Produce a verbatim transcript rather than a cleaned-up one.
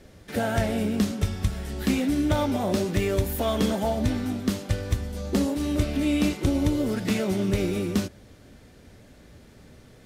Cay khiến nó màu điều phong hồng